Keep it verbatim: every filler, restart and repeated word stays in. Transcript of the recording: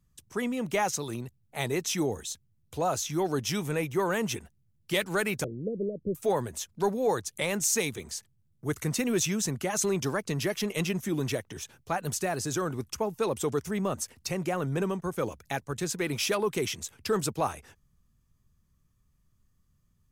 premium gasoline, and it's yours. Plus, you'll rejuvenate your engine. Get ready to level up performance, rewards, and savings. With continuous use in gasoline direct injection engine fuel injectors, Platinum status is earned with twelve fill-ups over three months, ten gallon minimum per fill-up at participating Shell locations. Terms apply.